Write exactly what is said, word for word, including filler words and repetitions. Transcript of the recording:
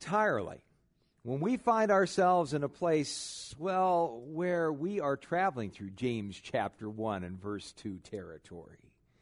entirely. When we find ourselves in a place, well, where we are traveling through James chapter one and verse two territory,